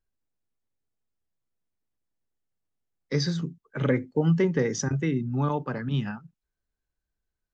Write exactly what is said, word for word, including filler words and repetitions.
Eso es recontra interesante y nuevo para mí, ¿ah?